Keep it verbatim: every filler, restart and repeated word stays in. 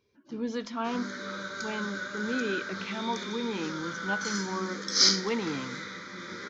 There was a time when, for me, a camel's whinnying was nothing more than whinnying.